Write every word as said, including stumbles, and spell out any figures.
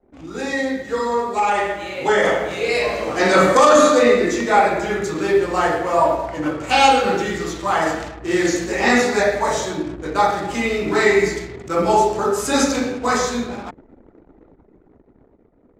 Live your life yeah. well. Yeah. And the first thing that you got to do to live your life well in the pattern of Jesus Christ is to answer that question that Doctor King raised, the most persistent question